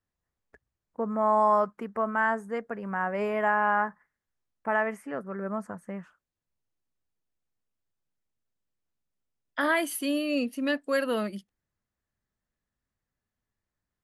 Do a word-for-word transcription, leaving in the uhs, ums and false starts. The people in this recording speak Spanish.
como tipo más de primavera, para ver si los volvemos a hacer. Ay, sí, sí me acuerdo. Y